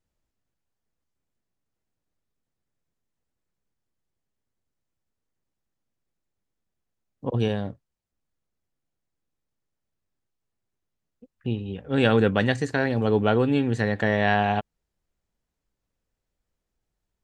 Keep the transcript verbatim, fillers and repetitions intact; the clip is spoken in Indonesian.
Oh ya, iya. Oh ya, udah banyak sih sekarang yang baru-baru nih, misalnya kayak